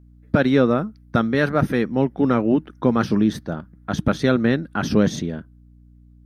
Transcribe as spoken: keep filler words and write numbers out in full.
període també es va fer molt conegut com a solista, especialment a Suècia.